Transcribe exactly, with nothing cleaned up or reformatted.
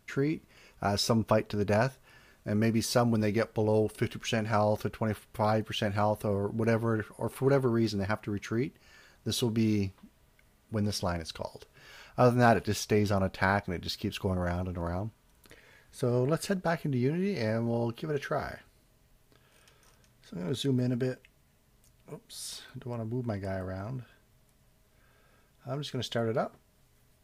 treat, uh, some fight to the death, and maybe some when they get below fifty percent health or twenty-five percent health or whatever, or for whatever reason they have to retreat. This will be when this line is called. Other than that, it just stays on attack and it just keeps going around and around. So let's head back into Unity and we'll give it a try. So I'm going to zoom in a bit. Oops, I don't want to move my guy around. I'm just going to start it up.